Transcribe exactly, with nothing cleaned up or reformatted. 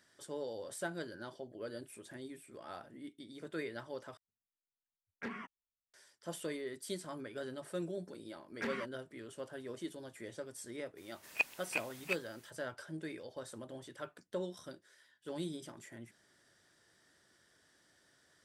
说三个人然后五个人组成一组啊，一一个队，然后他他所以经常每个人的分工不一样，每个人的比如说他游戏中的角色和职业不一样，他只要一个人他在坑队友或什么东西，他都很容易影响全局。